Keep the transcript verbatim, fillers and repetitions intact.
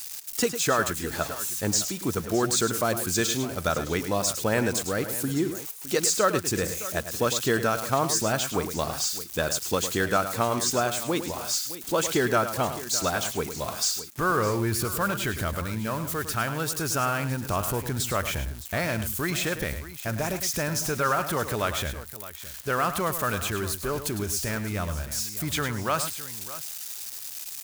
Take charge of your health and speak with a board-certified physician about a weight loss plan that's right for you. Get started today at plushcare.com slash weight loss. That's plushcare.com slash weight loss. plushcare.com slash weight loss. Burrow is a furniture company known for timeless design and thoughtful construction and free shipping, and that extends to their outdoor collection. Their outdoor furniture is built to withstand the elements, featuring rust,